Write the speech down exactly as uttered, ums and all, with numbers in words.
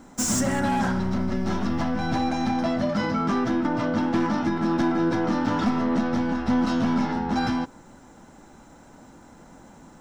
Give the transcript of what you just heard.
Santa.